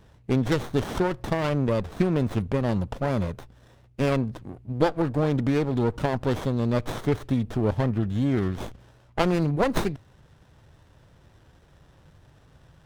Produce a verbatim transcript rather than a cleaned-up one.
in just the short time that humans have been on the planet, and what we're going to be able to accomplish in the next fifty to one hundred years. I mean, once again,